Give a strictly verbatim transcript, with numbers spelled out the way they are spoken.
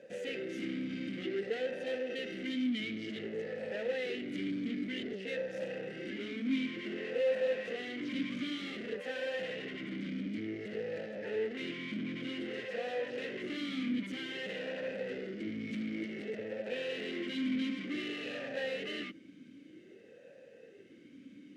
sexy, there's some different nations, the way to different ships, we meet over transships all the time. Oh, we meet transships all the time. Everything is real, ladies.